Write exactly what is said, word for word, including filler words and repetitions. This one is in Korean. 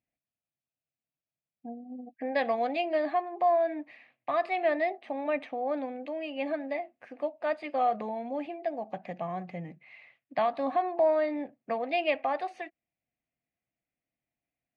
음 근데 러닝은 한 번 빠지면은 정말 좋은 운동이긴 한데 그것까지가 너무 힘든 것 같아, 나한테는. 나도 한 번 러닝에 빠졌을